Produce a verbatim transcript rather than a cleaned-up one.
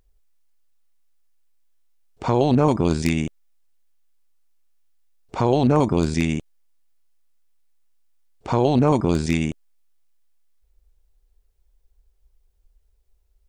Polnoglazí. Polnoglazí. Polnoglazí.